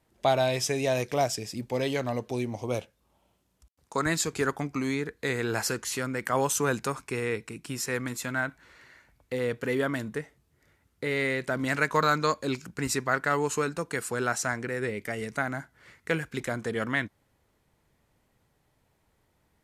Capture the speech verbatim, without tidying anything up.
para ese día de clases y por ello no lo pudimos ver. Con eso quiero concluir eh, la sección de cabos sueltos que, que quise mencionar eh, previamente. Eh, también recordando el principal cabo suelto, que fue la sangre de Cayetana, que lo expliqué anteriormente.